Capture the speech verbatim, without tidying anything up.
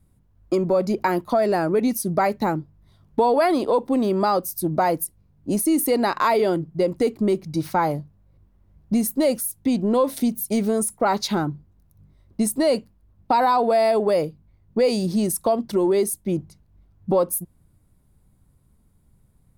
im body and coil am ready to bite am. But when e open im mouth to bite, e see say na iron dem take make the file. The snake speed no fit even scratch am. The snake para well well wey e hiss come throway speed, but